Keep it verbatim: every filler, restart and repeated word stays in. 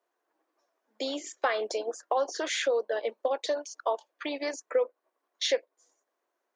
These findings also show the importance of previous group shifts.